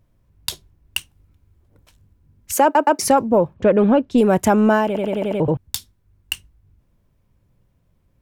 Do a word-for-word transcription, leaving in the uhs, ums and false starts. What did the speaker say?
Saɓɓo to ɗum hokkiima tammare.